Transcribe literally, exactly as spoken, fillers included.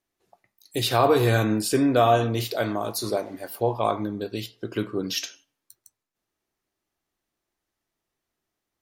Ich habe Herrn Sindal nicht einmal zu seinem hervorragenden Bericht beglückwünscht.